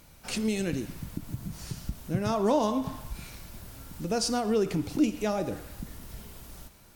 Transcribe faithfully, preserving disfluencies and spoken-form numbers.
community. They're not wrong, but that's not really complete either.